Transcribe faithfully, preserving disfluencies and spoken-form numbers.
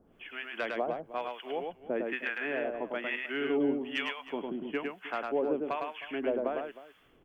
Chemin du Lac-Vert, phase trois. Ça a été donné à la compagnie Eurovia Construction. C'est la troisième phase du chemin du Lac-Vert.